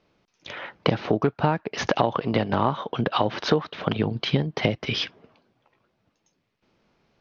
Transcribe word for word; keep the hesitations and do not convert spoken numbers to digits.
Der Vogelpark ist auch in der Nach- und Aufzucht von Jungtieren tätig.